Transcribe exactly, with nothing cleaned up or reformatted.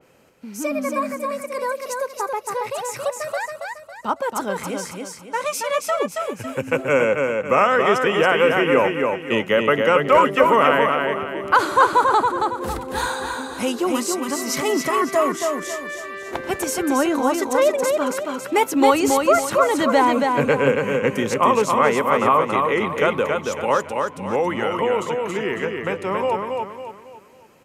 Zullen we wachten met de cadeautjes tot papa terug is? Goed, mama? Papa terug is? Waar is hij naartoe? Waar is de jarige Job? Ik heb een cadeautje voor haar. Hé hey, jongens, jongens, dat is geen kaartdoos. Het is een mooie roze trainingspak met mooie sportschoenen erbij. Het is alles waar je van houdt in één cadeau. Sport, mooie roze kleren met erop.